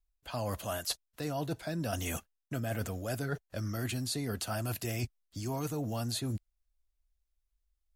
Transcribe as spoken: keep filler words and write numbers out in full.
Power plants, they all depend on you. No matter the weather, emergency, or time of day, you're the ones who